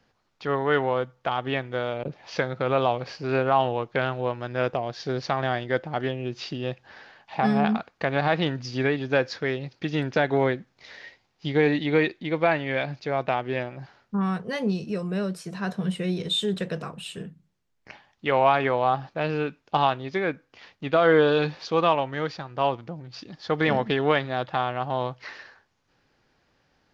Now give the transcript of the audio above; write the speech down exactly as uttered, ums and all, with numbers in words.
就为我答辩的审核的老师让我跟我们的导师商量一个答辩日期，嗯，还感觉还挺急的，一直在催，毕竟再过一个一个一个半月就要答辩了。啊，那你有没有其他同学也是这个导师？有啊有啊，但是啊，你这个你倒是说到了我没有想到的东西，说不定我可以问一下他，然后